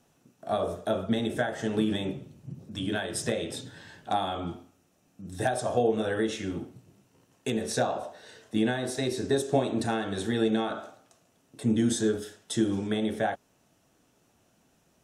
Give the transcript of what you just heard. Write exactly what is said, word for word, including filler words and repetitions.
of, of manufacturing leaving the United States, um, that's a whole nother issue in itself. The United States at this point in time is really not conducive to manufacturing.